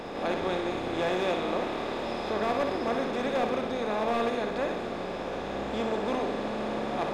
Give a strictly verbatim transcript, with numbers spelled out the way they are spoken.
అయిపోయింది ఈ ఐదేళ్లలో. సో కాబట్టి మళ్ళీ తిరిగి అభివృద్ధి రావాలి అంటే ఈ ముగ్గురు